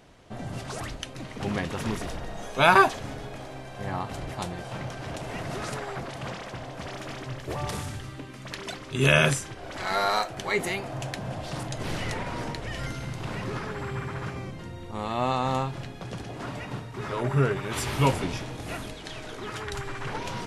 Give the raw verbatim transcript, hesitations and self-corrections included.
Moment, das muss ich. Ah! Ja, kann ich. Yes! Uh, waiting! Ah. Okay, jetzt klopf ich.